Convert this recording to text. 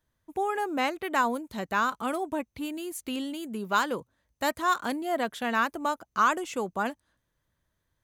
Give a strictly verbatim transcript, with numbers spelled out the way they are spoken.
સંપૂર્ણ મેલ્ટડાઉન થતાં અણુભઠ્ઠીની સ્ટીલની દિવાલો તથા અન્ય રક્ષણાત્મક આડશો પણ